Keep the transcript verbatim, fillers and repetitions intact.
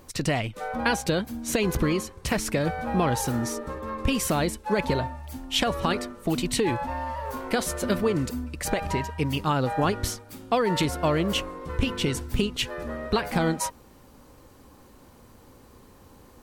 today. Asda, Sainsbury's, Tesco, Morrison's. Pea size regular. Shelf height forty-two. Gusts of wind expected in the Isle of Wipes. Oranges orange. Peaches peach. Blackcurrants